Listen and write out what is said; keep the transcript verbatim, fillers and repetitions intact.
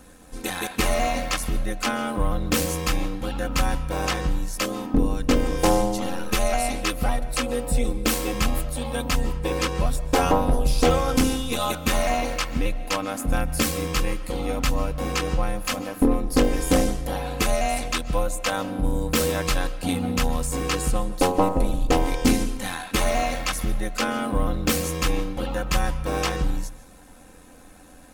Yes, with the car run this thing with the bad bodies, nobody feature. I see the vibe to the tune, they move to the groove, baby, bust down, show me your bed. Make wanna start to the break on your body, the wine from the front to the center. See the bust down move, or you're tracking more, see the song to the beat, the enter. Yes, with the car run this thing with the bad bodies.